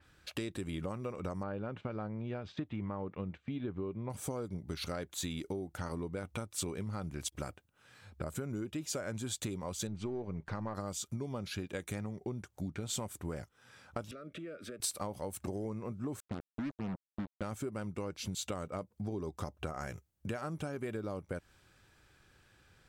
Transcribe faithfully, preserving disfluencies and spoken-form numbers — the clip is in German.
Städte wie London oder Mailand verlangen ja City-Maut und viele würden noch folgen, beschreibt C E O Carlo Bertazzo im Handelsblatt. Dafür nötig sei ein System aus Sensoren, Kameras, Nummernschilderkennung und guter Software. Atlantia setzt auch auf Drohnen und Luftfahrt, dafür beim deutschen Start-up Volocopter ein. Der Anteil werde laut Bertazzo